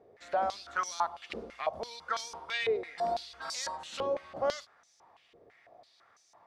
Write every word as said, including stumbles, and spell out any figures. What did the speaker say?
down to Acapulco Bay. It's so perfect.